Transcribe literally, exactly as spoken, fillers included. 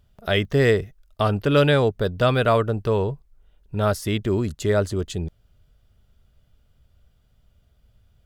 అయితే అంతలోనే ఓ పెద్దామె రావటంతో నా సీటు ఇచ్చెయ్యాల్సి వచ్చింది.